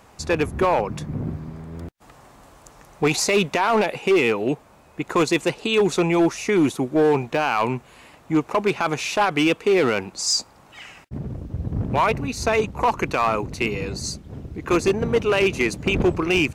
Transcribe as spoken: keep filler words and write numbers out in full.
instead of God. We say down at heel because if the heels on your shoes were worn down, you would probably have a shabby appearance. Why do we say crocodile tears? Because in the Middle Ages people believed